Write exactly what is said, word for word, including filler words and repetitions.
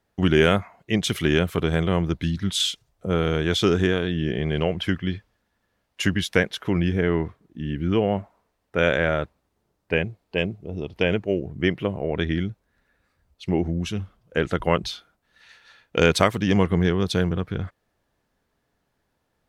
du vil lære indtil flere, for det handler om The Beatles. Uh, jeg sidder her i en enormt hyggelig, typisk dansk kolonihave i Hvidovre. Der er Dan, Dan, hvad hedder det, Dannebro, vimpler over det hele. Små huse, alt er grønt. Uh, tak fordi jeg måtte komme herud og tale med dig, Per.